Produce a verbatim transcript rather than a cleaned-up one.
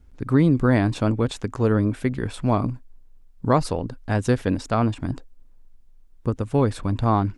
The green branch on which the glittering figure swung rustled as if in astonishment, but the voice went on.